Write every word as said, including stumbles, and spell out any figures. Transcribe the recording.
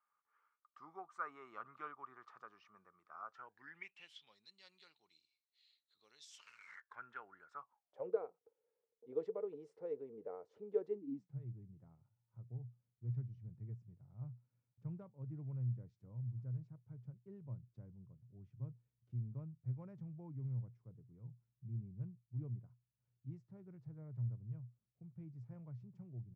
두 곡 사이의 연결고리를 찾아주시면 됩니다. 저 물밑에 숨어있는 연결고리, 그거를 싹 건져 올려서 정답! 이것이 바로 이스터 에그입니다. 숨겨진 이스터 에그입니다. 하고 외쳐주시면 되겠습니다. 정답 어디로 보내는지 아시죠? 문자는 샵 팔공공일 번, 짧은 건 오십 원, 긴 건 백 원의 정보 용료가 추가되고요. 미니는 무료입니다. 이스터 에그를 찾아라 정답은요, 홈페이지 사용과 신청곡입니다.